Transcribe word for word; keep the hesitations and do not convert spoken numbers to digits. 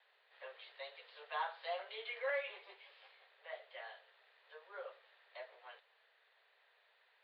Don't you think it's about seventy degrees? But uh, the roof, everyone